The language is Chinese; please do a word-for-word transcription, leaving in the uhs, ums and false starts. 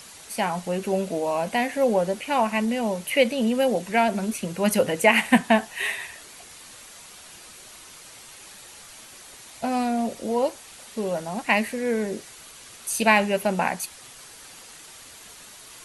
想回中国，但是我的票还没有确定，因为我不知道能请多久的假。嗯，我可能还是七八月份吧，